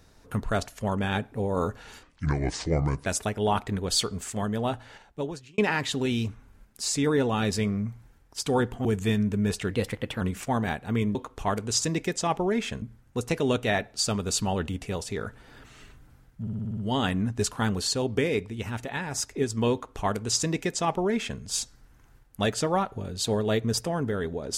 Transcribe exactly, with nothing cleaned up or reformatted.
compressed format or, you know, a format that's like locked into a certain formula. But was Gene actually serializing story within the Mister District Attorney format? I mean, look, part of the syndicate's operation. Let's take a look at some of the smaller details here. One, this crime was so big that you have to ask, is Moak part of the syndicate's operations? Like Surratt was, or like Miss Thornberry was.